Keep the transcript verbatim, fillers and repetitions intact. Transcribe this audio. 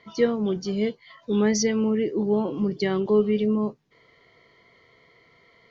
byo mu gihe umaze muri uwo muryango birimo